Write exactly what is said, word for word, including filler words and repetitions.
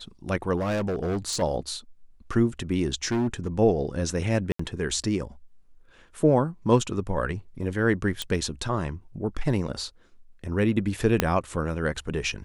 like reliable old salts, proved to be as true to the bowl as they had been to their steel. For most of the party, in a very brief space of time, were penniless and ready to be fitted out for another expedition.